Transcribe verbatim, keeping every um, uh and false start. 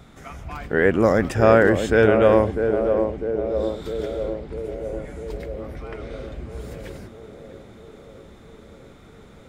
Red line tires, set it off.